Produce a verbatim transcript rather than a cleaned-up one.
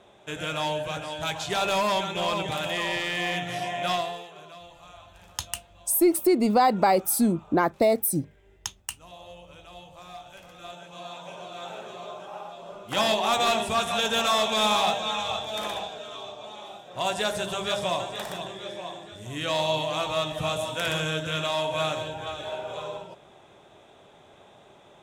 sixty divided by two na thirty. یا اول فضل دلاور حاجت تو بخواه یا اول فضل دلاور